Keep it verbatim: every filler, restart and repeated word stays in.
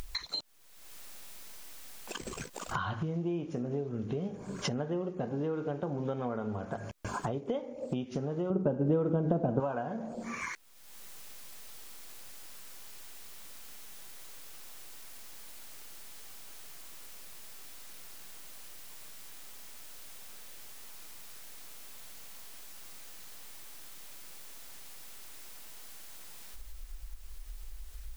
ఆది అంది చిన్న దేవుడు ఉంటే చిన్న దేవుడు పెద్ద దేవుడి కంటే ముందున్నవాడు అనమాట. అయితే ఈ చిన్న దేవుడు పెద్ద దేవుడి కంటే పెద్దవాడా?